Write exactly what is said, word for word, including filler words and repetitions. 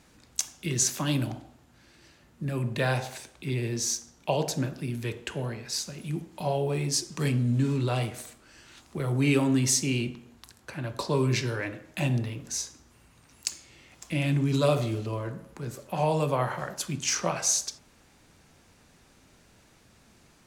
is final. No death is ultimately victorious. Like you always bring new life where we only see kind of closure and endings. And we love you, Lord, with all of our hearts. We trust